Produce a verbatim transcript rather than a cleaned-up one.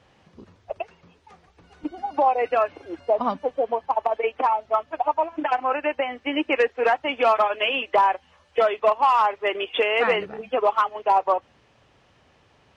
واردات نیست که مصوبه کنگام شد. اولا در مورد بنزینی که به صورت یارانه‌ای در جایگاه ها عرضه میشه، بنزینی که با همون در واقع